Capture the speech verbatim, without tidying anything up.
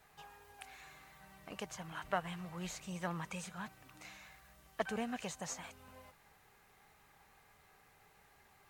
Què et sembla? Bevem whisky del mateix got? Aturem aquesta set.